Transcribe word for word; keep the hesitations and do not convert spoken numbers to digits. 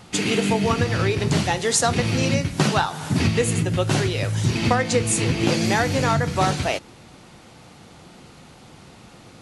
A beautiful woman, or even defend yourself if needed? Well, this is the book for you. Barjitsu, the American Art of Bar Play.